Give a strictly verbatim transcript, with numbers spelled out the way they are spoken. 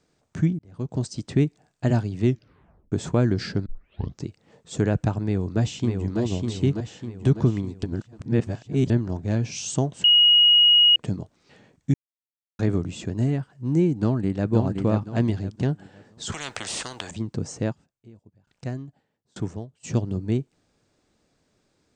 puis les reconstituer à l'arrivée, que soit le chemin monté. Cela permet aux machines du monde entier de communiquer et le même langage sans se exactement. Une révolutionnaire née dans les laboratoires américains sous l'impulsion de Vint Cerf et Robert Kahn, souvent surnommé